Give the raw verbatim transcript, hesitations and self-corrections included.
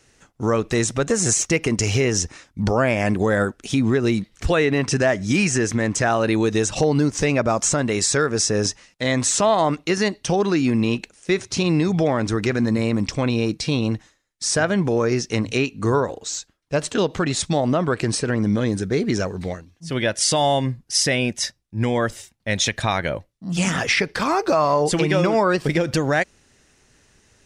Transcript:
wrote this, but this is sticking to his brand where he really played into that Yeezus mentality with his whole new thing about Sunday services. And Psalm isn't totally unique. fifteen newborns were given the name in twenty eighteen, seven boys and eight girls. That's still a pretty small number considering the millions of babies that were born. So we got Psalm, Saint, North, and Chicago. Yeah, Chicago so we and go, North. We go direct.